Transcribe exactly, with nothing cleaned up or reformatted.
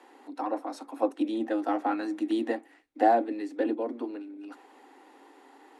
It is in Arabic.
وتتعرف على ثقافات جديدة وتتعرف على ناس جديدة. ده بالنسبة لي برضو من